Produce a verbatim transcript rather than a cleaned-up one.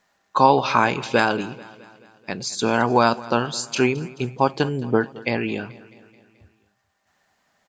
Kowhai Valley and Shearwater Stream important bird area.